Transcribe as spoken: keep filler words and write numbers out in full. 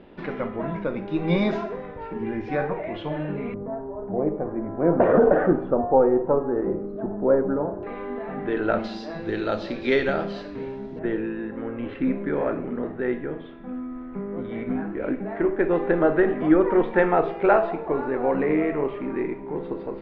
tan bonita, ¿de quién es? Y le decía, no, pues son poetas de mi pueblo. Son poetas de su pueblo, de las, de las higueras, del municipio, algunos de ellos. Y creo que dos temas de él y otros temas clásicos de boleros y de cosas así.